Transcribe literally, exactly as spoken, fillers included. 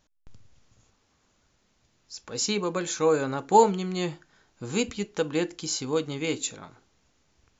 спасибо большое напомни мне выпьет таблетки сегодня вечером